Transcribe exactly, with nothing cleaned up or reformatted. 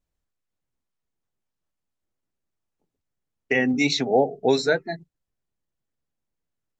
Kendi işim o, o zaten